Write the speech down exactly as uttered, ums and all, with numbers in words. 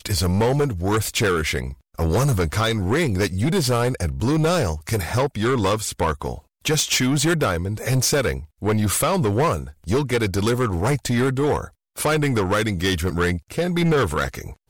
is a moment worth cherishing. A one-of-a-kind ring that you design at Blue Nile can help your love sparkle. Just choose your diamond and setting. When you've found the one, you'll get it delivered right to your door. Finding the right engagement ring can be nerve-wracking.